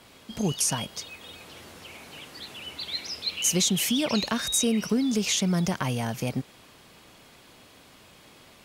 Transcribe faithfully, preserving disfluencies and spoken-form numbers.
Brutzeit. Zwischen vier und achtzehn grünlich schimmernde Eier werden